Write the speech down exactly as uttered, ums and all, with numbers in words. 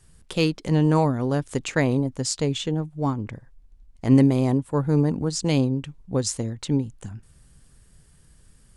Kate and Honora left the train at the station of Wander, and the man for whom it was named was there to meet them.